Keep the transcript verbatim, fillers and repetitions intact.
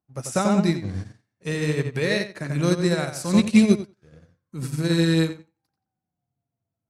בסאונדים, בק, אני לא יודע, סוניק יוט, ו...